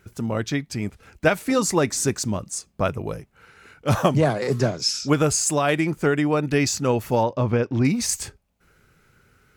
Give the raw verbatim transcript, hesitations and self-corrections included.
to March eighteenth. That feels like six months, by the way. Um, yeah, it does. With a sliding thirty-one day snowfall of at least